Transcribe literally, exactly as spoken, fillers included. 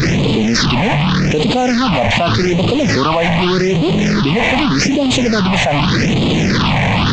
ප්‍රතිකාර හා වර්ෂා කිරීම කළ දොරවයිදුවරයෙකු දෙහෙත් විසිදහසකට අධික සංඛ්‍යාවක්